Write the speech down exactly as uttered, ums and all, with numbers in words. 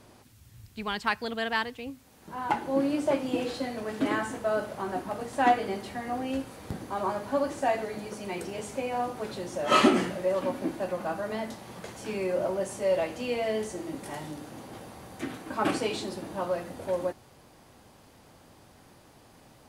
Do you want to talk a little bit about it, Jean? Uh, well, we use ideation with NASA both on the public side and internally. Um, on the public side, we're using IdeaScale, which is uh, available from the federal government, to elicit ideas and, and conversations with the public for what